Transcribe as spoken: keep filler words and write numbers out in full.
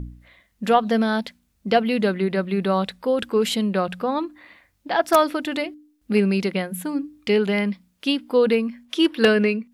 Drop them at w w w dot code quotient dot com. That's all for today. We'll meet again soon. Till then, keep coding, keep learning.